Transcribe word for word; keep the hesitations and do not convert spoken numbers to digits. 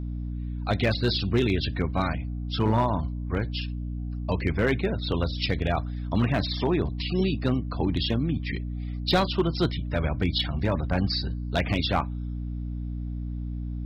I guess this really is a goodbye. So long, Rich. Okay, very good. So let's check it out. 我们来看所有听力跟口语的一些秘诀。加粗的字体代表被强调的单词。来看一下